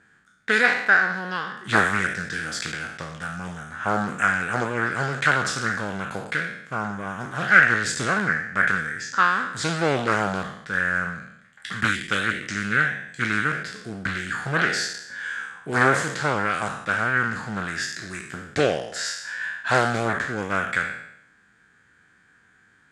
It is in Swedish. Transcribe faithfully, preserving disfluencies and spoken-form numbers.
Berätta om honom. Jag vet inte hur jag ska berätta om den mannen. Han, är, han, var, han var kallad för den galna kocken. Han, var, han, han ägde restauranger back in the days. Ja. Och så valde han att eh, byta riktlinjer i livet och bli journalist. Och jag har fått höra att det här är en journalist with balls. Han har påverkat